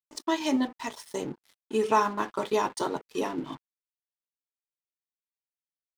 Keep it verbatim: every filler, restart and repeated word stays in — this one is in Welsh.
Sut mae hyn yn perthyn i ran agoriadol y piano?